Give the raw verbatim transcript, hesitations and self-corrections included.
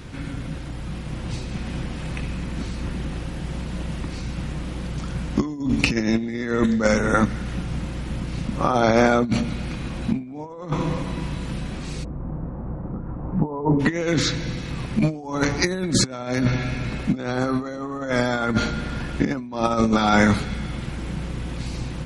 Who can hear better? I have more focus, more insight than I've ever had in my life.